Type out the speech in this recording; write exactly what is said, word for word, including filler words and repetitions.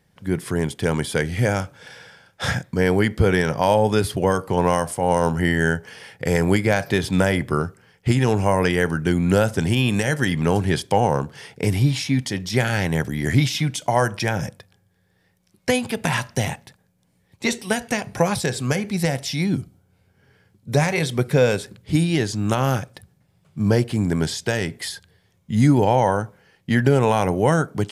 good friends tell me, say, yeah, man, we put in all this work on our farm here, and we got this neighbor. He don't hardly ever do nothing. He ain't never even on his farm, and he shoots a giant every year. He shoots our giant. Think about that. Just let that process. Maybe that's you. That is because he is not making the mistakes. You are. You're doing a lot of work, but